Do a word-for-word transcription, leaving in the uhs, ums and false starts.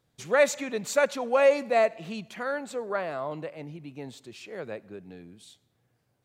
He's rescued in such a way that he turns around and he begins to share that good news